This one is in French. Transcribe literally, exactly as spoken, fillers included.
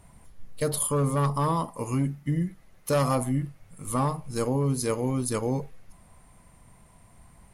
quatre-vingt-un rue U Taravu, vingt, zéro zéro zéro